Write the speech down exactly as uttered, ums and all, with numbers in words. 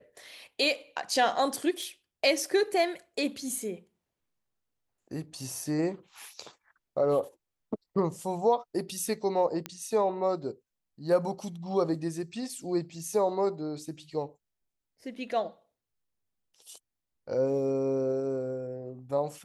Et ah, tiens, un truc, est-ce que t'aimes épicé? Épicé. Alors, faut voir épicé comment? Épicé en mode il y a beaucoup de goût avec des épices ou épicé en mode euh, c'est piquant? C'est piquant. Euh, ben, en